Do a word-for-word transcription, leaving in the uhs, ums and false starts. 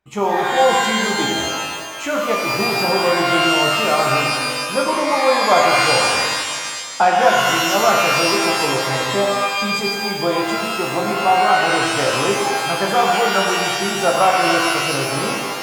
Чого Бог цій людині? Що ж як Гуд заговорив до нього, чи ангел? Ми будемо воювати з Богом. А як зійнялася велика колотниця, тисячки боячки, щоб вони Павла не роздерли, наказав вольному йти забрати його посеред них,